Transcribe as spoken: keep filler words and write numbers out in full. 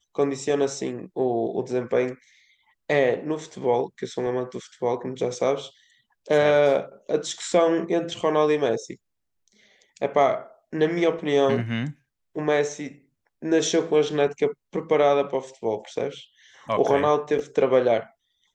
condiciona assim o, o desempenho é no futebol, que eu sou um amante do futebol, como já sabes, Certo. ah, a discussão entre Ronaldo e Messi. Epá, na minha opinião, Uhum. o Messi nasceu com a genética preparada para o futebol, percebes? O Ok. Ronaldo teve de trabalhar.